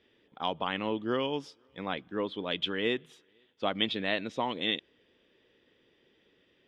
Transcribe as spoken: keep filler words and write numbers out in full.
albino girls and like girls with like dreads. So I mentioned that in the song, and it,